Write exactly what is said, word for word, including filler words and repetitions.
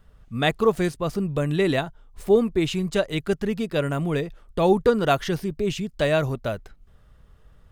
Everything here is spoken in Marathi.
मॅक्रोफेजपासून बनलेल्या फोम पेशींच्या एकत्रिकीकरणामुळे टॉउटन राक्षसी पेशी तयार होतात.